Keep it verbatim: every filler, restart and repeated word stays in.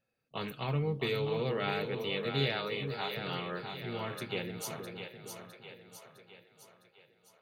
An automobile will arrive at the end of the alley in half an hour. You are to get inside.